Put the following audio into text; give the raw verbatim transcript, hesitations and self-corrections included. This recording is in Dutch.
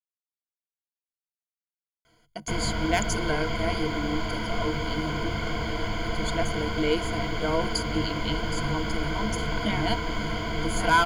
Het is letterlijk, hè, je benoemt dat ook in je boek, het is letterlijk leven en dood die ineens hand in hand gaan. Ja. Hè? De vrouw